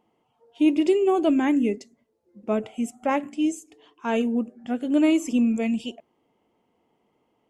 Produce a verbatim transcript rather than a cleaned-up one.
He didn't know the man yet, but his practiced eye would recognize him when he appeared.